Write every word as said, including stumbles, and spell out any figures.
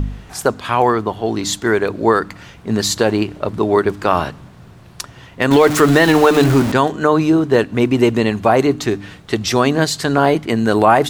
It's the power of the Holy Spirit at work in the study of the Word of God. And Lord, for men and women who don't know you, that maybe they've been invited to, to join us tonight in the live